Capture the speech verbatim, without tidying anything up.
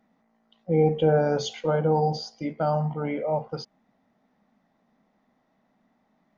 It uh, straddles the boundary of the